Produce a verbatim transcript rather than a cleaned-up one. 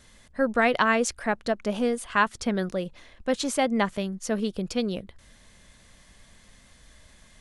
Her bright eyes crept up to his half timidly, but she said nothing, so he continued.